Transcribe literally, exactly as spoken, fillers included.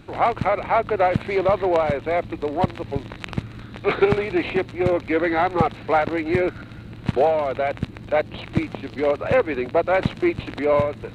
How, how, how could I feel otherwise after the wonderful leadership you're giving? I'm not flattering you. Boy, that, that speech of yours, everything, but that speech of yours,